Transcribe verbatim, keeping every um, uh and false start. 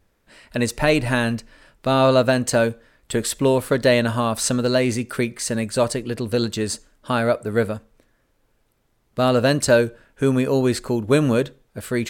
and his paid hand, Barlavento, to explore for a day and a half some of the lazy creeks and exotic little villages higher up the river. Barlavento, whom we always called Winwood, a free